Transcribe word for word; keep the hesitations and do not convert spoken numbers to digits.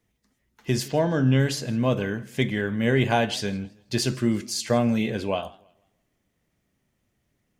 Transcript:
His former nurse and mother figure Mary Hodgson disapproved strongly as well.